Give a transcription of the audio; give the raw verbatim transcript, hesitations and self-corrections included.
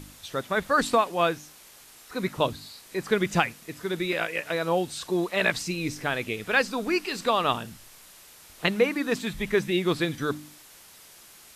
stretch. My first thought was, it's going to be close. It's going to be tight. It's going to be a, a, an old-school N F C East kind of game. But as the week has gone on, and maybe this is because the Eagles' injury